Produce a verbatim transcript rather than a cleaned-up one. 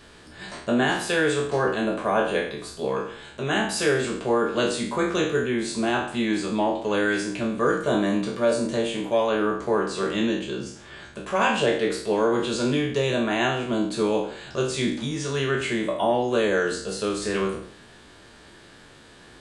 The Map Series Report and the Project Explorer. The Map Series Report lets you quickly produce map views of multiple areas and convert them into presentation quality reports or images. The Project Explorer, which is a new data management tool, lets you easily retrieve all layers associated with